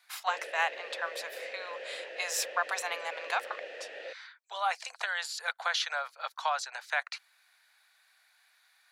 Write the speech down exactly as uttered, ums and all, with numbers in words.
reflect that in terms of who is representing them in government? Well, I think there is a question of, of cause and effect.